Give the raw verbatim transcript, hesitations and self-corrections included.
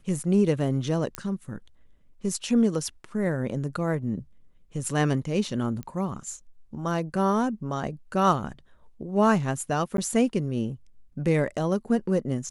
his need of angelic comfort, his tremulous prayer in the garden, his lamentation on the cross. "My God, my God, why hast thou forsaken me?" bear eloquent witness